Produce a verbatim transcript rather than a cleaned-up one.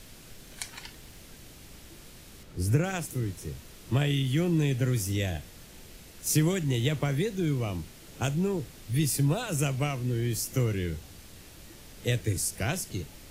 Здравствуйте, мои юные друзья! Сегодня я поведаю вам одну весьма забавную историю. Этой сказки